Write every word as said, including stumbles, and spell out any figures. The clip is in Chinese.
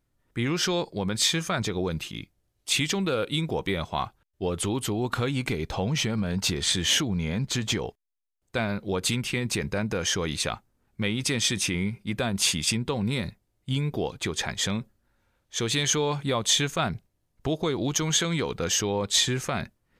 比如说我们吃饭这个问题，其中的因果变化，我足足可以给同学们解释数年之久。但我今天简单的说一下，每一件事情一旦起心动念，因果就产生。首先说要吃饭，不会无中生有的说吃饭，